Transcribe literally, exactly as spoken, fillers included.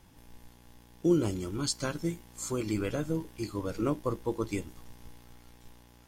Un año más tarde fue liberado y gobernó por poco tiempo.